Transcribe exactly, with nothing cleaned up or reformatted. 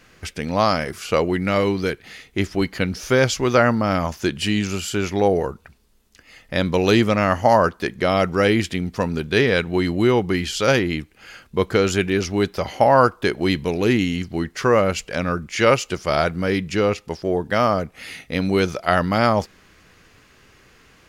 life. So we know that if we confess with our mouth that Jesus is Lord and believe in our heart that God raised him from the dead, we will be saved, because it is with the heart that we believe, we trust, and are justified, made just before God, and with our mouth